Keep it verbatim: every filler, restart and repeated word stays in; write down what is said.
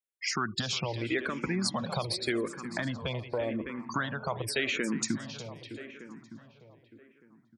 traditional media companies when it comes to anything from greater compensation to